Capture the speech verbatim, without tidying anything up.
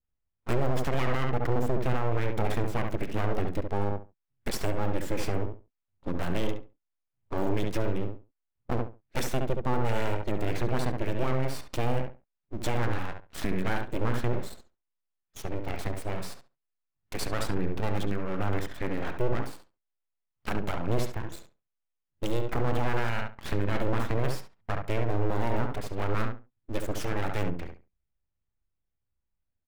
A mí me gustaría hablar de cómo funciona una inteligencia artificial del tipo Stable Diffusion, o DALL-E, o Midjourney, este tipo de inteligencias artificiales que llegan a generar imágenes. Son inteligencias que se basan en redes neuronales generativas, antagonistas, y cómo llegan a generar imágenes a partir de un modelo que se llama difusión latente.